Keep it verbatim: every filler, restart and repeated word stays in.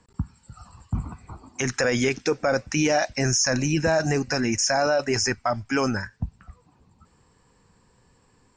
El trayecto partía en salida neutralizada desde Pamplona.